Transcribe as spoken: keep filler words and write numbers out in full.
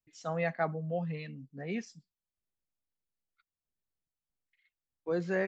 competição e acabam morrendo, não é isso? Pois é,